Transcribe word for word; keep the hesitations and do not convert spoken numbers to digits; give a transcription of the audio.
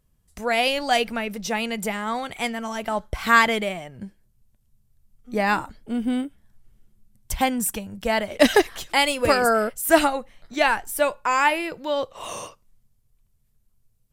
spray like my vagina down and then like I'll pat it in. Yeah. Mm-hmm. Tensking, get it. Anyways, Purr. so yeah, so I will